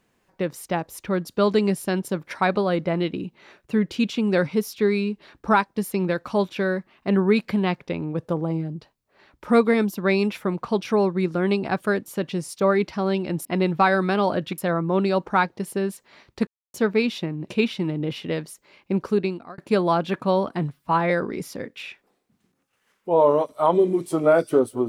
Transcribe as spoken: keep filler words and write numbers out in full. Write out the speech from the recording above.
steps towards building a sense of tribal identity through teaching their history, practicing their culture, and reconnecting with the land. Programs range from cultural relearning efforts such as storytelling and, and environmental edu- ceremonial practices to conservation education initiatives, including archaeological and fire research. Well, Alma Mutanatras was